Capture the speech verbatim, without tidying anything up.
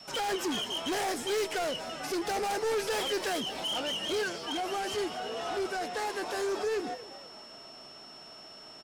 Le frică, suntem mai mulți decât ei! Eu vă zic, libertate, te iubim!